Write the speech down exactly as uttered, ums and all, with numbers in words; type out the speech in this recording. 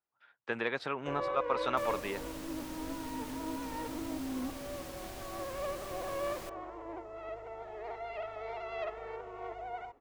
Tendría que ser una sola persona por día.